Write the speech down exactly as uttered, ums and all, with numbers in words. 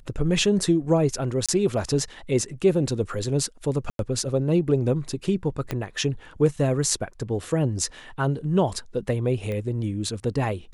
The permission to write and receive letters is given to the prisoners for the purpose of enabling them to keep up a connection with their respectable friends, and not that they may hear the news of the day.